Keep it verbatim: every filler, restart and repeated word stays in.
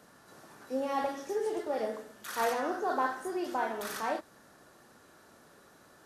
Dünyadaki tüm çocukların hayranlıkla baktığı bir bayrama sahip